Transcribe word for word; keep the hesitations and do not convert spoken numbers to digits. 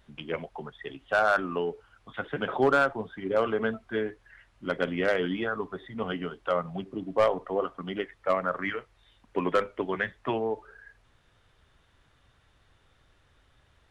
digamos, comercializarlo. O sea, se mejora considerablemente la calidad de vida de los vecinos. Ellos estaban muy preocupados, todas las familias que estaban arriba. Por lo tanto, con esto